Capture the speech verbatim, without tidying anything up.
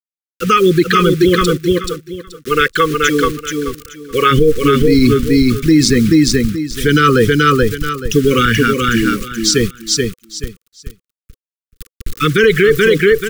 That will become, that will become important, important when I come, when I come to what I hope will be, will be pleasing, pleasing finale, finale, finale to what I have, what I have to say, say, say, say. I'm very grateful, very grateful